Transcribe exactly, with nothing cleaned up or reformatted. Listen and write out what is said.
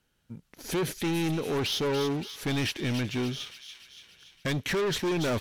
fifteen or so finished images, and curiously enough,